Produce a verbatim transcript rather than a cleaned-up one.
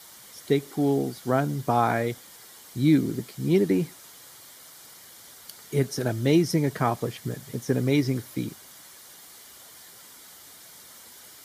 stake pools run by you, the community. It's an amazing accomplishment. It's an amazing feat.